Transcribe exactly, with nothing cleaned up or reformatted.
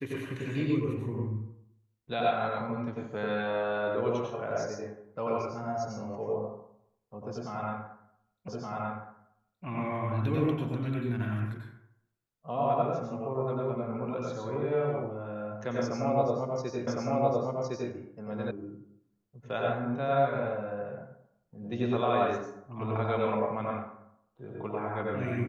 في الخليج ولا في اوروبا؟ لا انا كنت في دول شرق اسيا، دولة اسمها سنغافورة، لو تسمع عنها. تسمع عنها. اه، دولة متقدمة جدا على فكرة. اه لا، سنغافورة دولة من الدول الآسيوية، وكان بيسموها ذا سمارت سيتي، بيسموها ذا سمارت سيتي المدينة. فاهم انت؟ ديجيتالايز، كل حاجة مرقمنة، كل حاجة ايوه.